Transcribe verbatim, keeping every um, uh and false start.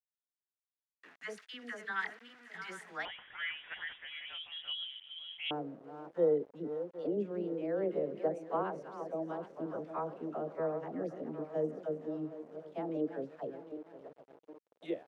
This team does not dislike um, the, the injury narrative gets lost so much when we're talking about Darrell Henderson because of the Cam Akers hype. Yeah,